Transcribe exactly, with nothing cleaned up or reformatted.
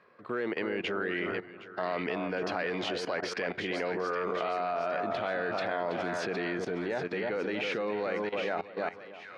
grim imagery um, in the Titans just like stampeding over uh, entire towns and cities, and yeah, they go, they show like yeah, yeah.